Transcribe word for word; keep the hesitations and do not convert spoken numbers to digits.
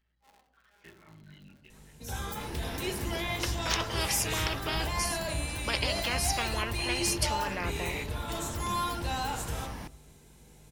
Starbucks, where it gets from one place to another.